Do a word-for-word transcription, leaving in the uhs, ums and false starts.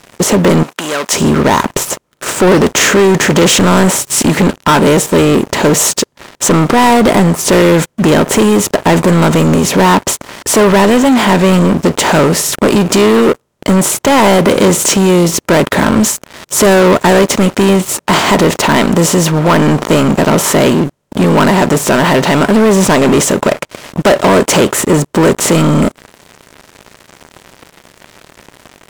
have been B L T wraps. For the true traditionalists, you can obviously toast some bread and serve B L Ts, but I've been loving these wraps. So rather than having the toast, what you do instead is to use breadcrumbs. So I like to make these ahead of time. This is one thing that I'll say you, you want to have this done ahead of time, otherwise it's not going to be so quick. But all it takes is blitzing